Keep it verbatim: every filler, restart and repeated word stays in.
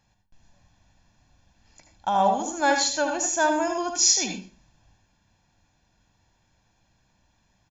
А узнать, что вы самый лучший.